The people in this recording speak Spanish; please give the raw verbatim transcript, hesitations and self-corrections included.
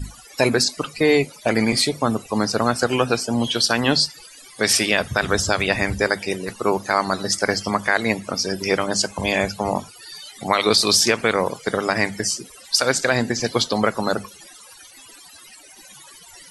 Tal vez porque al inicio, cuando comenzaron a hacerlos hace muchos años, pues sí, ya tal vez había gente a la que le provocaba malestar estomacal y entonces dijeron esa comida es como, como algo sucia, pero, pero la gente, sí- sabes que la gente se acostumbra a comer